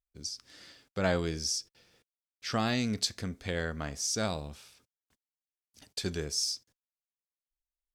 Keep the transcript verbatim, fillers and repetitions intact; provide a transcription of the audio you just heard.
but I was trying to compare myself to this